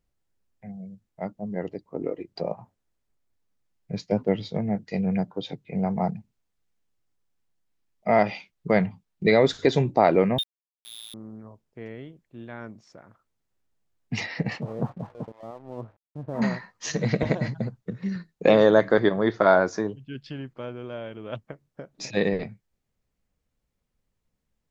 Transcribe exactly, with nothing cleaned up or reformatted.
Mm, Va a cambiar de color y todo. Esta persona tiene una cosa aquí en la mano. Ay, bueno, digamos que es un palo, ¿no? Mm, ok, lanza. Eso, vamos. Sí. Eh, la cogió muy fácil. Mucho chiripazo, la verdad. Sí.